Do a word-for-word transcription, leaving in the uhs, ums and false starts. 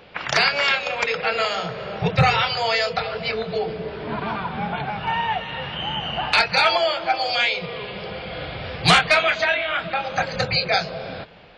Jangan mendidik anak putra amo yang tak reti hukum. Agama kamu main, mahkamah syariah kamu tak ketepikan.